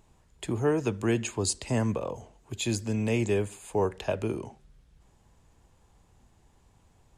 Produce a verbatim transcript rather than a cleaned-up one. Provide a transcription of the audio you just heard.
To her the bridge was tambo, which is the native for taboo.